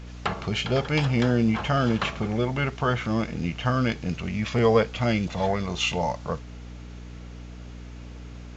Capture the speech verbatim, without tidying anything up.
push it up in here and you turn it. You put a little bit of pressure on it and you turn it until you feel that tang fall into the slot right